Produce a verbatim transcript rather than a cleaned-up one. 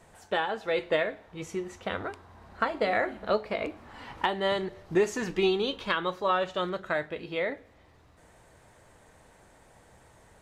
Spaz right there. You see this camera? Hi there. Okay. And then this is Beanie camouflaged on the carpet here.